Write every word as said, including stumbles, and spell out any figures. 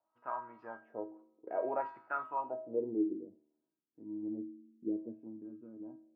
almayacak çok. Yani uğraştıktan sonra da sinirim bozuluyor. Benim yemek yaklaşımım biraz öyle.